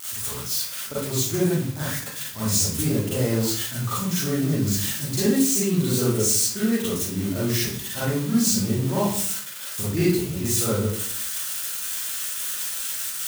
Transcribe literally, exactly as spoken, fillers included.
but was driven back by severe gales and contrary winds, until it seemed as though the spirit of the new ocean had arisen in wrath, forbidding his further